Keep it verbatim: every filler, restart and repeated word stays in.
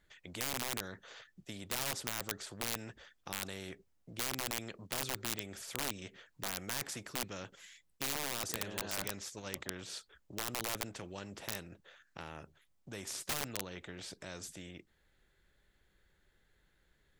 game winner. The Dallas Mavericks win on a game-winning, buzzer-beating three by Maxi Kleber in Los Angeles yeah. against the Lakers, one eleven to one ten. Uh, they stun the Lakers as the